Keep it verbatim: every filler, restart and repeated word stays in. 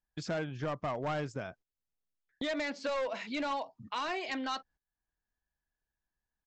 decided to drop out. Why is that? Yeah, man. So, you know, I am not